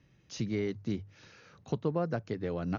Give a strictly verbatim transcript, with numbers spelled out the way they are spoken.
ちげえて言葉だけではな